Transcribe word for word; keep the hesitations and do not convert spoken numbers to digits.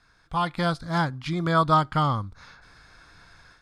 podcast at gmail dot com.